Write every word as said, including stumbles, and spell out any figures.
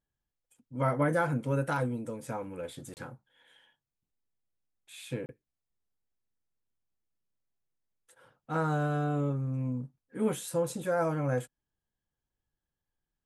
玩玩家很多的大运动项目了，实际上是。嗯，如果是从兴趣爱好上来说。